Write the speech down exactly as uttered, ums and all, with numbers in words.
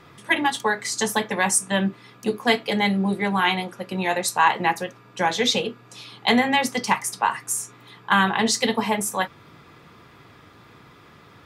Pretty much works just like the rest of them. You click and then move your line and click in your other spot, and that's what draws your shape. And then there's the text box. Um, I'm just going to go ahead and select